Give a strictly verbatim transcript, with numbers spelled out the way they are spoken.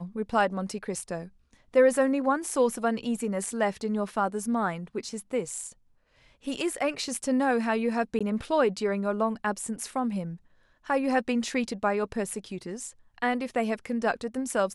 replied Monte Cristo. "There is only one source of uneasiness left in your father's mind, which is this. He is anxious to know how you have been employed during your long absence from him, how you have been treated by your persecutors, and if they have conducted themselves